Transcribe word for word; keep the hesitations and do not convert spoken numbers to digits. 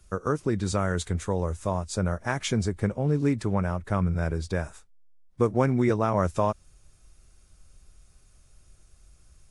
Our earthly desires control our thoughts and our actions. It can only lead to one outcome, and that is death. But when we allow our thoughts